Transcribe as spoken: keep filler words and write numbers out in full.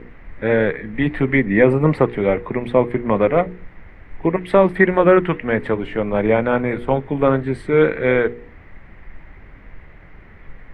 e, B iki B yazılım satıyorlar kurumsal firmalara. Kurumsal firmaları tutmaya çalışıyorlar. Yani hani son kullanıcısı e,